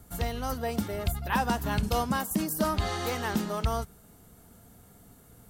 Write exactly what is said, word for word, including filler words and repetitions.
En los veinte, trabajando macizo, llenándonos